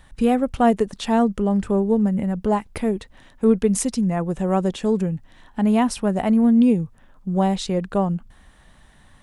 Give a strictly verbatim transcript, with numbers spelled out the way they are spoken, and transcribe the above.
Pierre replied that the child belonged to a woman in a black coat who had been sitting there with her other children, and he asked whether anyone knew where she had gone.